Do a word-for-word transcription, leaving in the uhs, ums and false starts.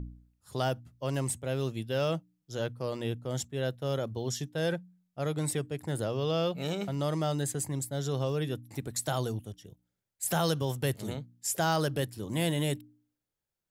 chlap o ňom spravil video, že ako on je konšpirátor a bullshitter a Rogan si ho pekne zavolal mm. a normálne sa s ním snažil hovoriť a typek stále útočil. Stále bol v betli. Mm. Stále betlil. Nie, nie, nie.